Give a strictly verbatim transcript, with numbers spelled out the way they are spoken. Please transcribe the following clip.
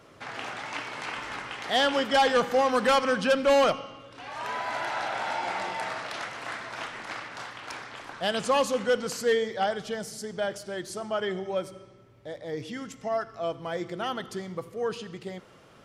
And we've got your former governor, Jim Doyle. And it's also good to see, I had a chance to see backstage somebody who was a, a huge part of my economic team before she became